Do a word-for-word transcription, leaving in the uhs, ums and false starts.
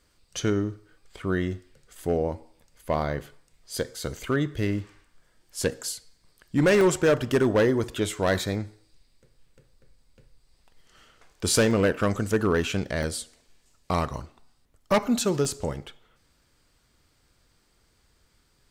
two, three, four, five, six. So three p, six. You may also be able to get away with just writing the same electron configuration as argon. Up until this point,